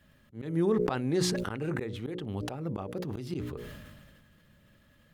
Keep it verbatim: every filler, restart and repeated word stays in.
مےٚ میوٗل پننِس انڈر گریجویٹ مطالعہٕ باپتھ وظیفہٕ